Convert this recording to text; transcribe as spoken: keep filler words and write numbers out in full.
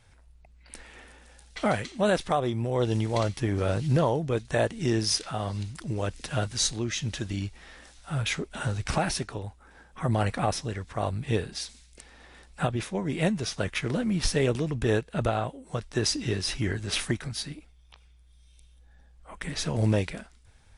All right, well, that's probably more than you want to uh, know, but that is um, what uh, the solution to the, uh, uh, the classical harmonic oscillator problem is. Now, before we end this lecture, let me say a little bit about what this is here, this frequency. Okay, so omega.